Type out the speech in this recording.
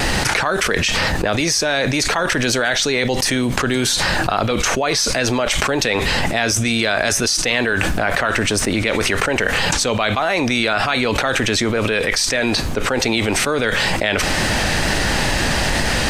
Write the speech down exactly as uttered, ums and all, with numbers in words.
cartridge. Now these uh, these cartridges are actually able to produce uh, about twice as much printing as the uh, as the standard uh, cartridges that you get with your printer. So by buying the uh, high yield cartridges, you'll be able to extend the printing even further. And